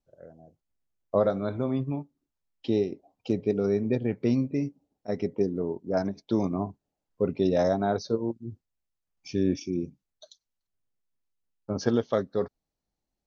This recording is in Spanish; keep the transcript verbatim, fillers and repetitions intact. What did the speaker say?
para ganar. Ahora, no es lo mismo que, que te lo den de repente a que te lo ganes tú, ¿no? Porque ya ganarse uno, sí, sí. Entonces el factor